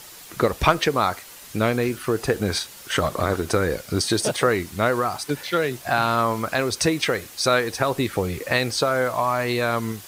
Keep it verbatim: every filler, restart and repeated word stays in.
got a puncture mark. No need for a tetanus shot, I have to tell you. It's just a tree, no rust. The tree. Um, and it was tea tree, so it's healthy for you. And so I um,